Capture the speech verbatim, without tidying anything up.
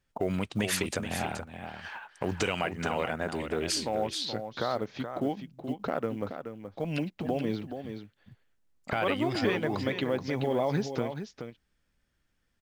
Ficou muito bem feita, né? Feita, né? O drama ali na hora, né? Do dois. Nossa, Nossa, cara, ficou, ficou do caramba. caramba. Ficou muito bom, muito mesmo. bom mesmo. Cara, Agora e vamos o ver, jogo, né? Como é que vai desenrolar o restante.